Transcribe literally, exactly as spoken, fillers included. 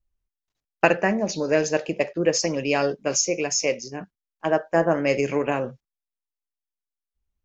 Pertany als models d'arquitectura senyorial del segle setze adaptada al medi rural.